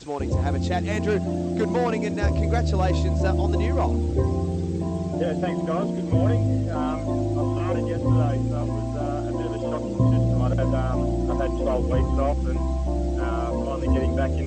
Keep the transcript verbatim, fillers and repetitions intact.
this morning to have a chat. Andrew, good morning and uh, congratulations uh, on the new role. Yeah, thanks guys, good morning. Um, I started yesterday, so it was uh, a bit of a shock to the system. I'd had, um, I've had twelve weeks off and uh, finally getting back in